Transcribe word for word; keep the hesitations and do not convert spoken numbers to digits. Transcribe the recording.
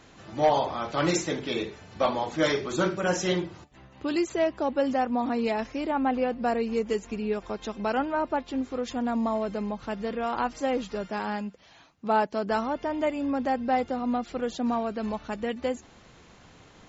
ما تانستیم که به مافیای بزرگ برسیم. پلیس کابل در ماه‌های اخیر عملیات برای دستگیری قاچاقبران و پرچون فروشان مواد مخدر را افزایش داده‌اند و تا ده ها تن در این مدت به اتهام فروش مواد مخدر دست